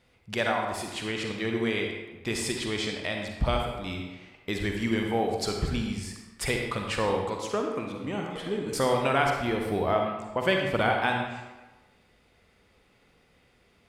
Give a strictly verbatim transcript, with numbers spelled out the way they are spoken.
get out of the situation. The only way this situation ends perfectly is with you involved. So please take control. God strengthens them. Yeah, absolutely. So no, that's beautiful. Um, well, thank you for that. And